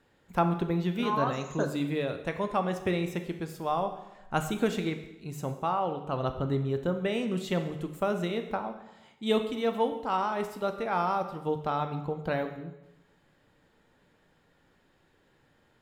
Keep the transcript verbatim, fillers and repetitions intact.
tá muito bem de vida, Nossa. né? Inclusive, até contar uma experiência aqui, pessoal. Assim que eu cheguei em São Paulo, tava na pandemia também, não tinha muito o que fazer e tal. E eu queria voltar a estudar teatro, voltar a me encontrar em algum